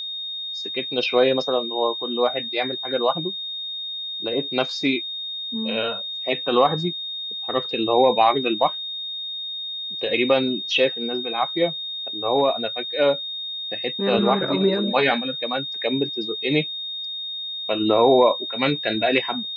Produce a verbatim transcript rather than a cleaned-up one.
سكتنا شويه مثلا ان هو كل واحد يعمل حاجه لوحده، لقيت نفسي مم. آه، في حته لوحدي، اتحركت اللي هو بعرض البحر، تقريبا شايف الناس بالعافيه، اللي هو انا فجاه في يا حته نهار لوحدي، ابيض. والميه عماله كمان تكمل تزقني. فاللي هو وكمان كان بقالي حبه